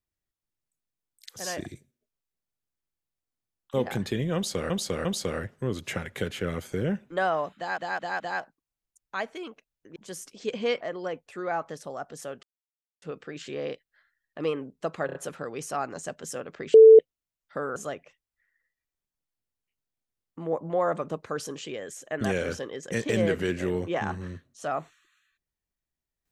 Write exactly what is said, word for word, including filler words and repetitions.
Let's and see. I, oh, yeah. Continue. I'm sorry. I'm sorry. I'm sorry. I wasn't trying to cut you off there. No, that, that, that, that. I think just hit, hit like throughout this whole episode to appreciate. I mean, the parts of her we saw in this episode, appreciate her like more more of the person she is, and that yeah. person is a kid, individual. And, yeah. Mm-hmm. So